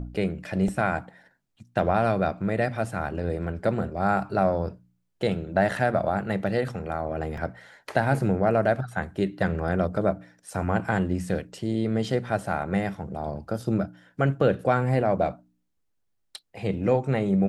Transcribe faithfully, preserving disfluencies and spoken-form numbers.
เก่งคณิตศาสตร์แต่ว่าเราแบบไม่ได้ภาษาเลยมันก็เหมือนว่าเราเก่งได้แค่แบบว่าในประเทศของเราอะไรเงี้ยครับแต่ถ้าสมมุติว่าเราได้ภาษาอังกฤษอย่างน้อยเราก็แบบสามารถอ่านรีเสิร์ชที่ไม่ใช่ภาษาแม่ของเราก็คือแบบมันเปิดกว้างให้เราแบบเห็นโลกในมุม